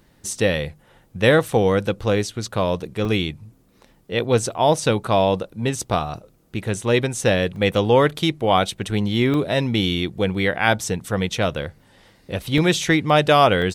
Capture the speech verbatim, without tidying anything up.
stay. Therefore, the place was called Gilead. It was also called Mizpah, because Laban said, "May the Lord keep watch between you and me when we are absent from each other. If you mistreat my daughters,